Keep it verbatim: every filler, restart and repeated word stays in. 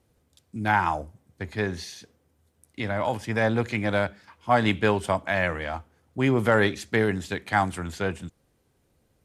now, because, you know, obviously they're looking at a highly built-up area. We were very experienced at counterinsurgency.